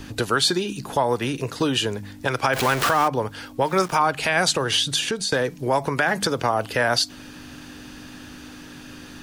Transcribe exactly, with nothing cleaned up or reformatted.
Diversity, equality, inclusion, and the pipeline problem. Welcome to the podcast, or I should say, welcome back to the podcast.